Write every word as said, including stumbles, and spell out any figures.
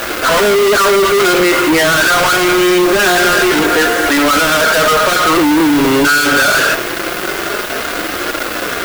أو يأخذ المكيال والميزان بالقسط ولا تبخسوا الناس